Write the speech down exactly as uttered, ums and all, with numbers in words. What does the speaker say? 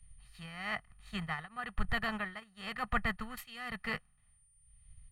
ஏ இந்த அலமாரி புத்தகங்கள்ல ஏகப்பட்ட தூசியா இருக்கு.